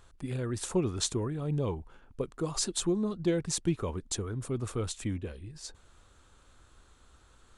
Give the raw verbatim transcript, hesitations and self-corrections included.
The air is full of the story, I know, but gossips will not dare to speak of it to him for the first few days.